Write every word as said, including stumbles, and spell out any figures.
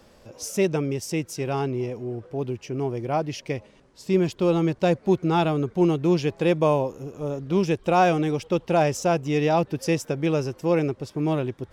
Sedam mjeseci ranije u području Nove Gradiške, s time što nam je taj put naravno puno duže trebao, duže trajao nego što traje sad jer je autocesta bila zatvorena pa smo morali